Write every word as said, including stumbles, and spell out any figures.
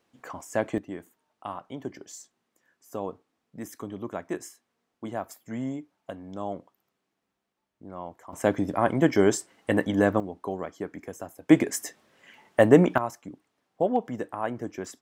consecutive uh, integers. So this is going to look like this. We have three unknown, you know, consecutive uh, integers, and the eleven will go right here because that's the biggest. And let me ask you, what will be the R integers